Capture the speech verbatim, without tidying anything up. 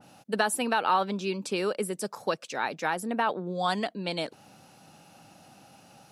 The best thing about Olive and June, too, is it's a quick dry. Dries in about one minute.